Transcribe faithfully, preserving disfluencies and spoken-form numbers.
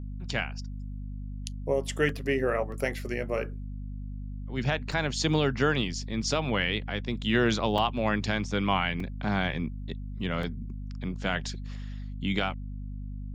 podcast. Well, it's great to be here, Albert. Thanks for the invite. We've had kind of similar journeys in some way. I think yours a lot more intense than mine. Uh, and, you know, in fact, you got